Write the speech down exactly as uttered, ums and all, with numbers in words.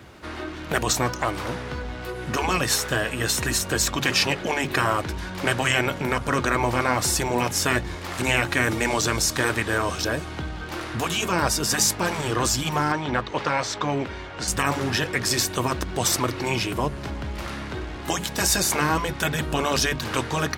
Nebo snad ano? Domali jste, jestli jste skutečně unikát, nebo jen naprogramovaná simulace v nějaké mimozemské videohře? Vodí vás ze spaní rozjímání nad otázkou, zda může existovat posmrtný život? Pojďte se s námi tedy ponořit do kolektivní